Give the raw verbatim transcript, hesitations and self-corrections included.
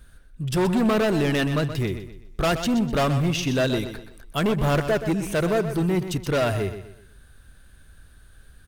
जोगीमारा लेण्यांमध्ये प्राचीन ब्राह्मी शिलालेख आणि भारतातील सर्वात जुने चित्र आहे.